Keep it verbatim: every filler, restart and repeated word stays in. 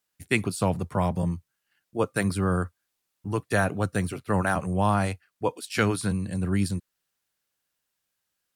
think would solve the problem, what things were looked at, what things were thrown out and why, what was chosen and the reason.